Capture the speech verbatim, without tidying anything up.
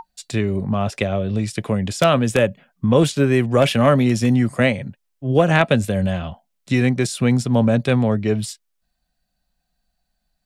to Moscow, at least according to some, is that most of the Russian army is in Ukraine. What happens there now? Do you think this swings the momentum or gives